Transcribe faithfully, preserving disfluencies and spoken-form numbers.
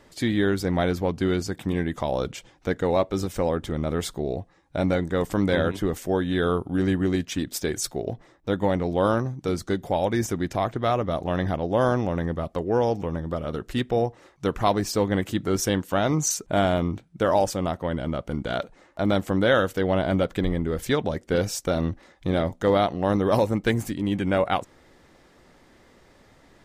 two years, they might as well do as a community college that go up as a filler to another school and then go from there mm-hmm. to a four-year, really, really cheap state school. They're going to learn those good qualities that we talked about, about learning how to learn, learning about the world, learning about other people. They're probably still going to keep those same friends, and they're also not going to end up in debt. And then from there, if they want to end up getting into a field like this, then, you know, go out and learn the relevant things that you need to know out.